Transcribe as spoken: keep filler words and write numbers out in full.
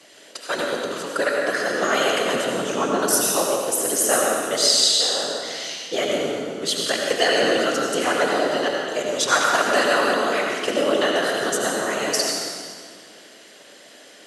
فأنا كنت بافكّر أدخّل معايا كمان في المشروع ده ناس صحابي، بس لسه مش يعني مش متأكدة أوي من الخطوة دي هاعملها والّا لأ، يعني مش عارفة أبدأ الأول لوحدي كده والّا أدخّل مثلًا معايا